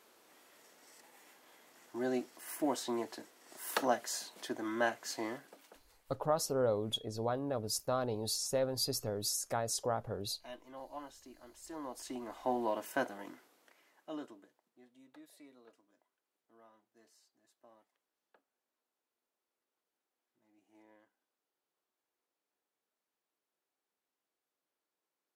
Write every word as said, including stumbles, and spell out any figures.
really forcing it to flex to the max here. Across the road is one of the stunning Seven Sisters skyscrapers. And in all honesty, I'm still not seeing a whole lot of feathering. A little bit. You, you do see it a little bit around this, this part. Maybe here.